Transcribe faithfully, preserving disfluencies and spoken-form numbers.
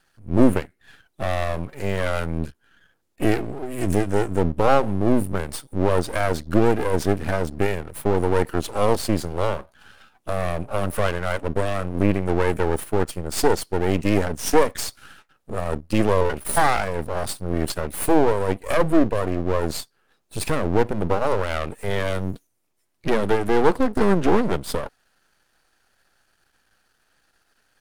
moving. Um, and it, the, the, the ball movement was as good as it has been for the Lakers all season long. Um, on Friday night, LeBron leading the way there with fourteen assists, but A D had six, uh, D'Lo had five, Austin Reeves had four. Like, everybody was just kind of whipping the ball around, and you know, they, they look like they're enjoying themselves.